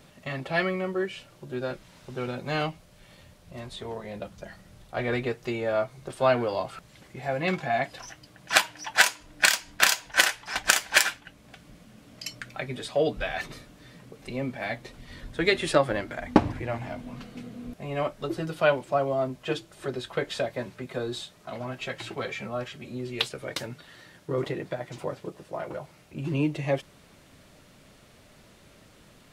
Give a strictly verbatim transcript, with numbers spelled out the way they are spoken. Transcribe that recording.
and timing numbers. We'll do that. We'll do that now and see where we end up there. I got to get the uh, the flywheel off. If you have an impact, I can just hold that with the impact. So get yourself an impact if you don't have one. And you know what? Let's leave the flywheel on just for this quick second because I want to check squish, and it'll actually be easiest if I can rotate it back and forth with the flywheel. You need to have